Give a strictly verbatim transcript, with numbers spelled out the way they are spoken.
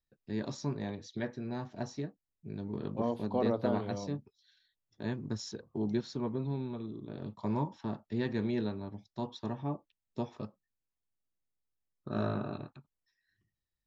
هي اصلا يعني سمعت انها في اسيا، ان اه، في بوفقات قارة ديت تبع تانية اه. اسيا. فاهم؟ بس وبيفصل ما بينهم القناة، فهي جميلة، انا رحتها بصراحة تحفة. ف...